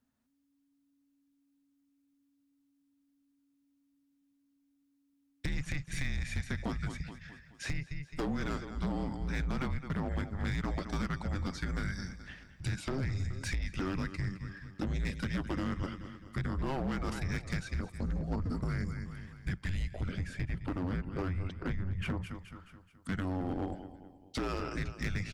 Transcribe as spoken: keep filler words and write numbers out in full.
Sí, sí, sí, sí sé cuál decir. Sí, sí, no era, no, eh, no la vi, pero me, me dieron bastantes recomendaciones de, de esa y sí, la verdad que también estaría para verla. Pero no, bueno, sí, es que si nos ponemos a hablar de, de películas y series para ver, hay, hay un show. Pero, o sea, el, elegir